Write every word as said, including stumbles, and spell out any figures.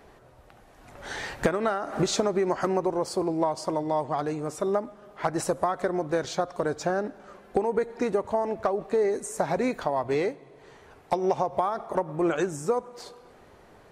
কেননা বিশ্বনবী মুহাম্মদুর রাসূলুল্লাহ সাল্লাল্লাহু আলাইহি ওয়াসাল্লাম হাদিসে পাকের মধ্যে ইরশাদ করেছেন, কোনো ব্যক্তি যখন কাউকে সাহরি খাওয়াবে, আল্লাহ পাক রব্বুল ইজ্জত